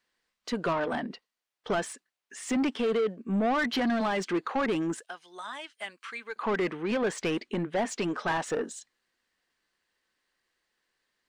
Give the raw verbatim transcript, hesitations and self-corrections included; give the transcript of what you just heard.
to Garland, plus syndicated, more generalized recordings of live and pre-recorded real estate investing classes.